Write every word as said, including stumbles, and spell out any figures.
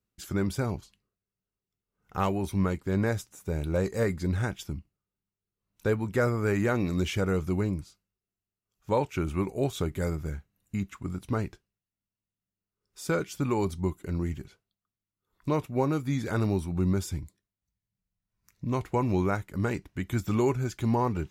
for themselves. Owls will make their nests there, lay eggs and hatch them. They will gather their young in the shadow of the wings. Vultures will also gather there, each with its mate. Search the Lord's book and read it. Not one of these animals will be missing. Not one will lack a mate, because the Lord has commanded